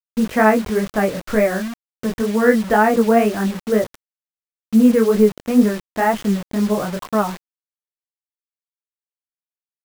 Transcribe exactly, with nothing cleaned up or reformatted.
He tried to recite a prayer, but the words died away on his lips. Neither would his fingers fashion the symbol of a cross.